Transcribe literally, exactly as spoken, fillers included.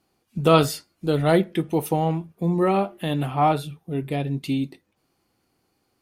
Thus, the right to perform Umrah and Hajj were guaranteed.